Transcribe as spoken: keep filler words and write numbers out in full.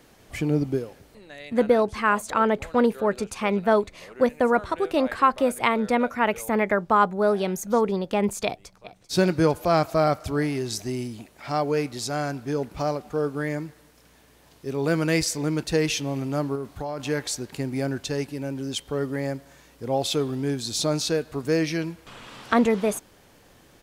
Of the bill. The bill passed on a twenty-four to ten vote, with the Republican caucus and Democratic Senator Bob Williams voting against it. Senate Bill five five three is the Highway Design Build Pilot Program. It eliminates the limitation on the number of projects that can be undertaken under this program. It also removes the sunset provision. Under this